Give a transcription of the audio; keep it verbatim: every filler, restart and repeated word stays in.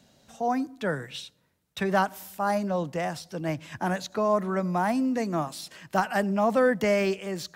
pointers to that final destiny. And it's God reminding us that another day is